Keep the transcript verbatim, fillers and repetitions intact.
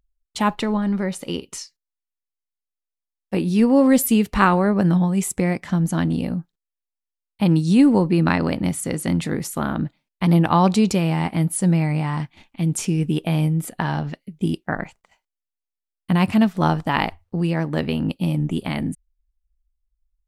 Chapter one, verse eight. But you will receive power when the Holy Spirit comes on you, and you will be my witnesses in Jerusalem and in all Judea and Samaria and to the ends of the earth. And I kind of love that we are living in the ends.